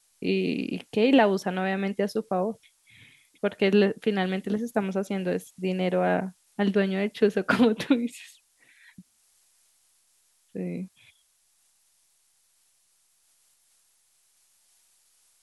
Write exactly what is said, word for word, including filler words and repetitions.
y, y que y la usan obviamente a su favor, porque le- finalmente les estamos haciendo es dinero a- al dueño del chuzo, como tú dices. Sí.